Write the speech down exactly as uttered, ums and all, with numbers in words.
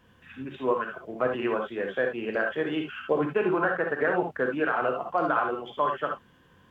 السيسي ومن حكومته وسياساته الى اخره، وبالتالي هناك تجاوب كبير على الاقل على المستوى الشخصي